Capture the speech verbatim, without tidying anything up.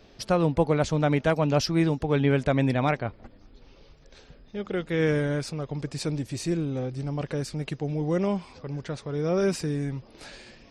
gustado un poco en la segunda mitad cuando ha subido un poco el nivel también Dinamarca? Yo creo que es una competición difícil. Dinamarca es un equipo muy bueno, con muchas cualidades y,